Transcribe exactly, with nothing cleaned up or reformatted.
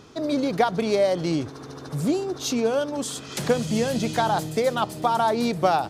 Emily Gabriele, vinte anos, campeã de karatê na Paraíba.